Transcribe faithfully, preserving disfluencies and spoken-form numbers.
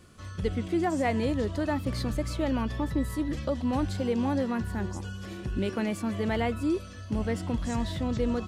Depuis plusieurs années, le taux d'infections sexuellement transmissibles augmente chez les moins de vingt-cinq ans. Méconnaissance des maladies, mauvaise compréhension des modes